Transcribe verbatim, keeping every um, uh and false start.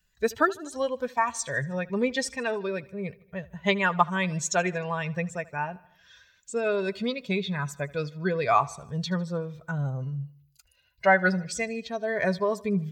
this person's a little bit faster. Like, let me just kind of like you know, hang out behind and study their line, things like that. So the communication aspect was really awesome in terms of um, drivers understanding each other, as well as being